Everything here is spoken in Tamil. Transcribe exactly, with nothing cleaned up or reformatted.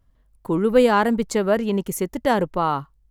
குழுவை ஆரம்பிச்சவர் இன்னைக்கு செத்துட்டாருப்பா.